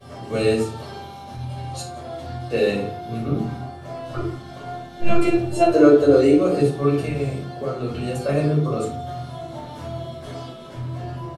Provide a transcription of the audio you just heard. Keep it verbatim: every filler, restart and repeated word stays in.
Puedes... Eh, uh-huh. Lo que o sea, te, lo, te lo digo es porque cuando tú ya estás en el proceso